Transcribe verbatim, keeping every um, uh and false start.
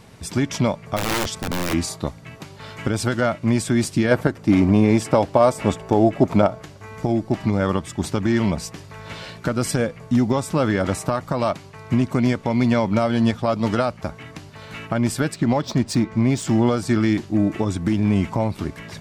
Slično, ali ništa nije isto. Pre svega, nisu isti efekti i nije ista opasnost po, ukupna, po ukupnu evropsku stabilnost. Kada se Jugoslavija rastakala, niko nije pominjao obnavljanje hladnog rata, a ni svetski moćnici nisu ulazili u ozbiljniji konflikt.